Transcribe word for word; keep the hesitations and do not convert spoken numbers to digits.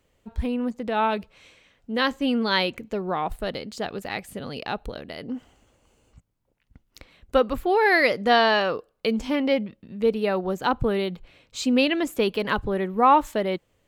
playing with the dog. Nothing like the raw footage that was accidentally uploaded. But before the intended video was uploaded, she made a mistake and uploaded raw footage.